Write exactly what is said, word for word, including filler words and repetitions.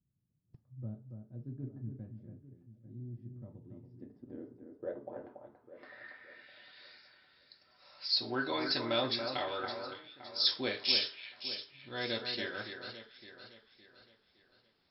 But as a good convention, you should probably stick to the red wine. So we're going to mount our switch right up here.